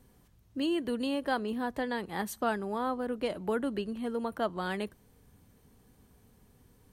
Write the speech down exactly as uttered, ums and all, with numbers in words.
މިއީ ދުނިޔޭގައި މިހާތަނަށް އައިސްފައި ނުވާވަރުގެ ބޮޑު ބިން ހެލުމަކަށް ވާނެ